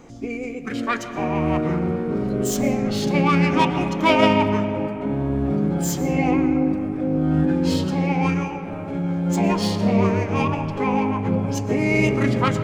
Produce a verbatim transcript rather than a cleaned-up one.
Ob ich bald habe zum Steuer und Gaben, zum Steuer, zur Steuer und Gaben, ob ich bald